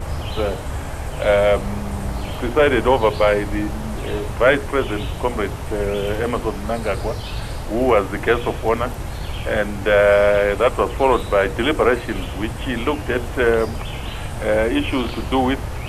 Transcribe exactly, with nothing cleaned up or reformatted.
uh, um, presided over by the uh, Vice President, Comrade uh, Emmerson Mnangagwa, who was the guest of honor, and uh, that was followed by deliberations which looked at um, uh, issues to do with